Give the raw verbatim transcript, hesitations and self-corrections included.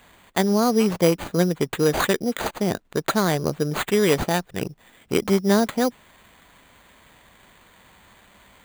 and while these dates limited to a certain extent the time of the mysterious happening, it did not help